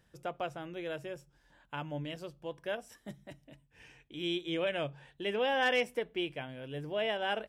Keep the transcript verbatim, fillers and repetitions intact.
está pasando y gracias a Momiezos Podcast. y, y bueno, les voy a dar este pick, amigos. Les voy a dar